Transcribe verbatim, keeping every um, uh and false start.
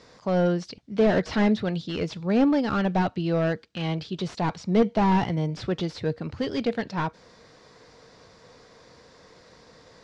closed. There are times when he is rambling on about Bjork and he just stops mid that and then switches to a completely different topic.